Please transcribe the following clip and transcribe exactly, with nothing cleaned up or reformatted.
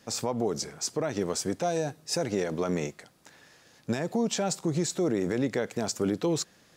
О свабодзе з Прагі вас вітае Сяргей Абламейка. На якую частку гісторыі Вялікае княства Літоўскае